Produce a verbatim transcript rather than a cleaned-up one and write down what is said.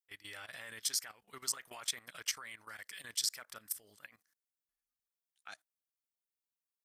idea, and it just got, it was like watching a train wreck, and it just kept unfolding. I,